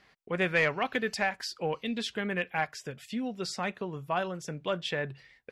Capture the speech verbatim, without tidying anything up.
Whether they are rocket attacks or indiscriminate acts that fuel the cycle of violence and bloodshed that